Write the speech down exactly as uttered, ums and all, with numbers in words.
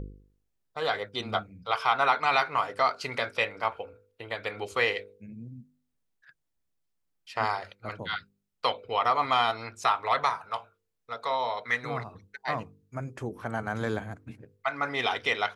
ถ้าอยากจะกินอืแบบรามคาน่ารักน่ารักหน่อยก็ชินคันเซ็นครับผมชินคันเซ็นบุฟเฟ่ต์อืมใช่มันจะครับผมตกหัวละประมาณสามร้อยบาทเนาะแล้วก็เมนูก็ที่ได้ อ้าวมันถูกขนาดนั้นเลยเหรอฮะมันมันมีหลายเกรดรา